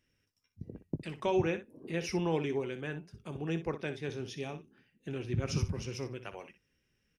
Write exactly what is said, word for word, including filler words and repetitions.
El coure és un oligoelement amb una importància essencial en els diversos processos metabòlics.